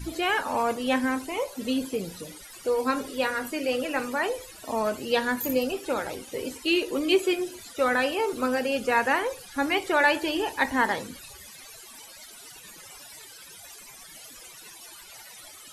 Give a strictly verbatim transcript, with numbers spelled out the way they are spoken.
Inch है और यहाँ पे बीस इंच है। तो हम यहाँ से लेंगे लंबाई और यहाँ से लेंगे चौड़ाई। तो इसकी उन्नीस इंच चौड़ाई है मगर ये ज़्यादा है, हमें चौड़ाई चाहिए अठारह इंच।